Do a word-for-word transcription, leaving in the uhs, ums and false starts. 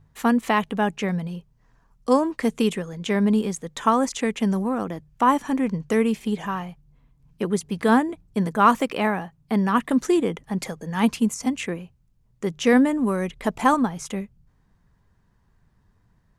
Fun fact about Germany. Ulm Cathedral in Germany is the tallest church in the world at five hundred thirty feet high. It was begun in the Gothic era and not completed until the nineteenth century. The German word Kapellmeister